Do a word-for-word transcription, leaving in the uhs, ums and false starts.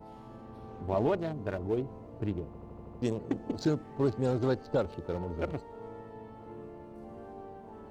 Володя, дорогой, привет. Сын просит меня называть старший Карамурза.